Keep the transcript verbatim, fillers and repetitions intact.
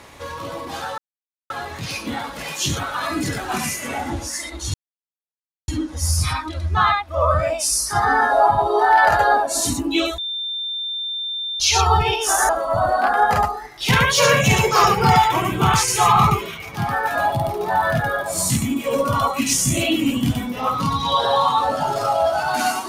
Now that you're under my spell, listen to the sound of my voice. Oh, soon you'll choice. Oh, capture in the web of my song. Oh, soon you'll always sing me along.